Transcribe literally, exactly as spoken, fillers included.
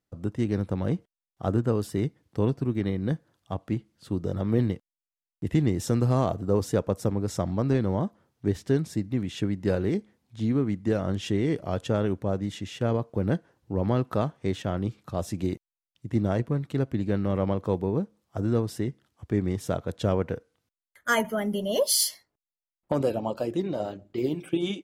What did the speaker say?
පද්ධතිය ගැන තමයි අද දවසේ තොරතුරු ගෙන එන්න අපි සූදානම් වෙන්නේ. ඉතින් ඒ සඳහා අද දවසේ අපත් සමග සම්බන්ධ වෙනවා වෙස්ටර්න් සිඩ්නි විශ්වවිද්‍යාලයේ ජීව විද්‍යා අංශයේ ආචාර්ය උපාධි ශිෂ්‍යාවක් වන රමල්කා හේෂානි කාසිගේ. ඉතින් ආයිපන් කියලා පිළිගන්නවා රමල්කා ඔබව අද දවසේ අපේ මේ සාකච්ඡාවට. ආයිපන් දිනේෂ්. හොඳයි රමල්කා. ඉතින් ඩේන්ට්‍රී